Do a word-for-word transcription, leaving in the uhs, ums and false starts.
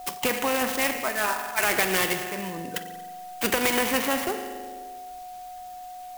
¿Qué puedo hacer para, para ganar este mundo? ¿Tú también haces eso?